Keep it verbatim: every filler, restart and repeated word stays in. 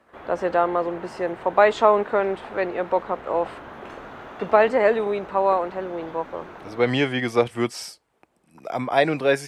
dass ihr da mal so ein bisschen vorbeischauen könnt, wenn ihr Bock habt auf geballte Halloween-Power und Halloween-Woche. Also bei mir, wie gesagt, wird es am einunddreißigsten